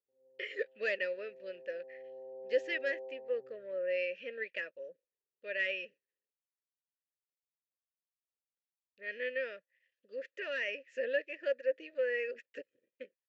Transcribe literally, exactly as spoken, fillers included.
Bueno, buen punto. Yo soy más tipo como de Henry Cavill, por ahí. No, no, no. Gusto hay, solo que es otro tipo de gusto.